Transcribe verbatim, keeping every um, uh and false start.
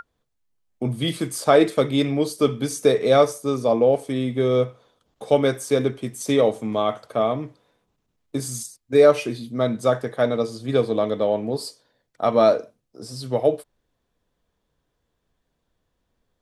und wie viel Zeit vergehen musste, bis der erste salonfähige kommerzielle P C auf den Markt kam, ist es sehr, sch- ich meine, sagt ja keiner, dass es wieder so lange dauern muss, aber es ist überhaupt